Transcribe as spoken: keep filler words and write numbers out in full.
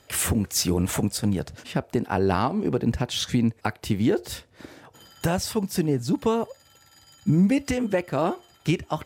Funktion funktioniert. Ich habe den Alarm über den Touchscreen aktiviert. Das funktioniert super. Mit dem Wecker geht auch